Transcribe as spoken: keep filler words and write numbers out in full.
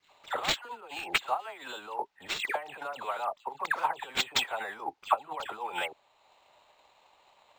రాష్ట్రంలోని చాలా ఇళ్లలో డిష్ యాంటెన్నా ద్వారా ఉపగ్రహ టెలివిజన్ ఛానళ్లు అందుబాటులో ఉన్నాయి.